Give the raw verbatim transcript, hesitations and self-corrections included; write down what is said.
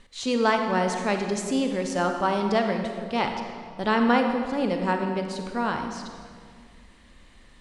She likewise tried to deceive herself by endeavoring to forget, that I might complain of having been surprised.